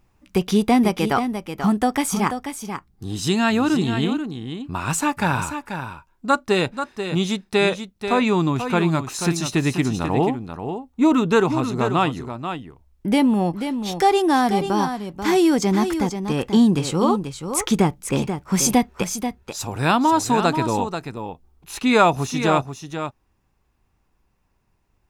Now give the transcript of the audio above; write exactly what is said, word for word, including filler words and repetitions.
って聞いたんだけど、本当かしら？虹が夜に？まさか。だって虹って太陽の光が屈折してできるんだろ？夜出るはずがないよ。でも光があれば太陽じゃなくたっていいんでしょ？月だって星だって。それはまあそうだけど、月や星じゃ